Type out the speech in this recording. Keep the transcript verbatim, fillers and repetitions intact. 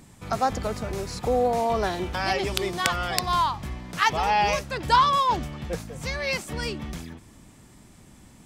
I'm about to go to a new school and... Ah, you'll be not fine. Pull off. I Bye. don't want the dog! Seriously!